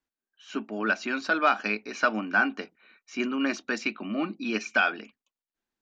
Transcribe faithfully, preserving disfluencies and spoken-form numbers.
Su población salvaje es abundante, siendo una especie común y estable.